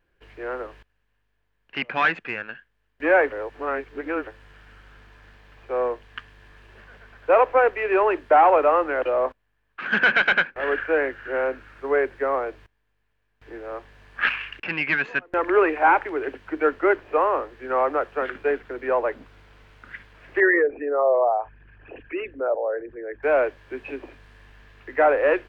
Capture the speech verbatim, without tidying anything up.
Piano. He plays piano? Yeah, he plays piano. So, that'll probably be the only ballad on there, though. I would think, man, the way it's going, you know. Can you give us a... I'm really happy with it. It's, they're good songs, you know. I'm not trying to say it's going to be all, like, serious, you know, uh, speed metal or anything like that. It's just, it got an edge